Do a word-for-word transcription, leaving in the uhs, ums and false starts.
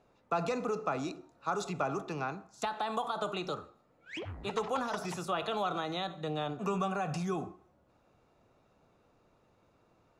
Bagian perut bayi harus dibalut dengan cat tembok atau pelitur. Itu pun harus disesuaikan warnanya dengan gelombang radio.